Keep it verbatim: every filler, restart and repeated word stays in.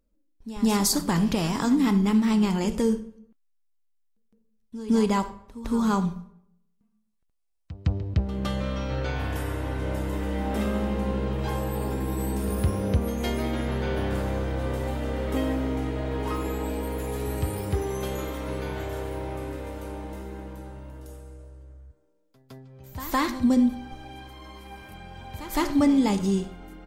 Nhà xuất bản Trẻ ấn hành năm hai không không bốn. Người đọc Thu Hồng. Phát minh. Phát minh là gì?